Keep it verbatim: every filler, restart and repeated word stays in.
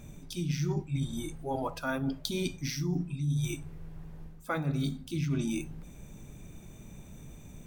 Qui joue lié? One more time. Qui joue lié? Finally, qui joue lié?